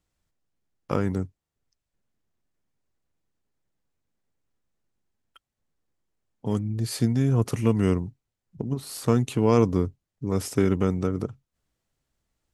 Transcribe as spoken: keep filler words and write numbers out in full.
Aynen. Annesini hatırlamıyorum. Ama sanki vardı Last Airbender'de.